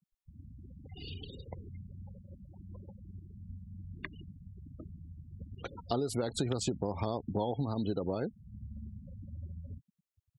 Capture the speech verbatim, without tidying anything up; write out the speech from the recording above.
Alles Werkzeug, was Sie brauchen, haben Sie dabei.